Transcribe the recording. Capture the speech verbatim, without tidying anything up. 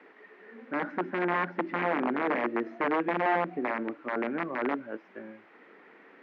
مخصوصا وقتی که نمونه برجسته ببینیم که در مکالمه غالب هستند.